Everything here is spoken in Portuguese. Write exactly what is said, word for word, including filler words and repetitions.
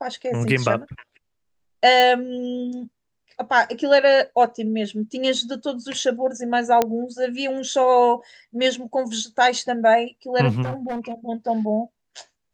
acho que é assim um que se chama. Um, opá, aquilo era ótimo mesmo. Tinhas de todos os sabores e mais alguns. Havia um só mesmo com vegetais também. Aquilo era uhum. tão bom, tão bom, tão bom.